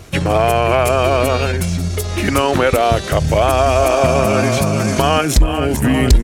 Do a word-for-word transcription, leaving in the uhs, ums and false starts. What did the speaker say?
Demais, que não era capaz, mas não ouvi